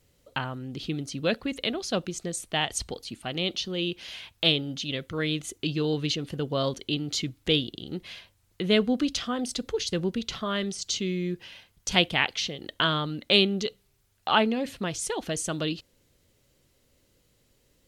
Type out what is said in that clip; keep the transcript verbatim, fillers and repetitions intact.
um, the humans you work with, and also a business that supports you financially and, you know, breathes your vision for the world into being, there will be times to push. There will be times to take action. Um, and I know for myself as somebody